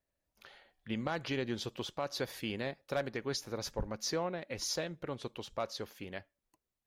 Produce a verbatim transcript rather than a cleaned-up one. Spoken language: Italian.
L'immagine di un sottospazio affine, tramite questa trasformazione, è sempre un sottospazio affine.